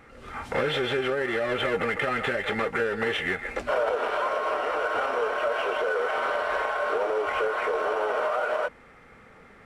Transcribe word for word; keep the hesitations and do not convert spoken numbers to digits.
Well, this is his radio. I was hoping to contact him up there in Michigan.